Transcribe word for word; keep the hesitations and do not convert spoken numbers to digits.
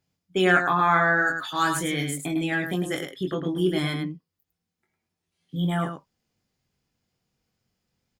there are causes and there are things that people believe in, you know,